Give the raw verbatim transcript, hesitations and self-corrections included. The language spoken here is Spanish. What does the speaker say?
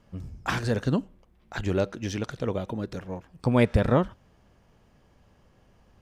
Ah, ¿será que no? Ah, yo, la, yo sí la catalogaba como de terror. ¿Como de terror?